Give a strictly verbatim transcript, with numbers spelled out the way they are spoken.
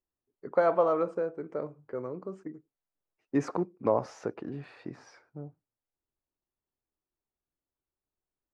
Qual é a palavra certa, então? Que eu não consigo. Escu Nossa, que difícil.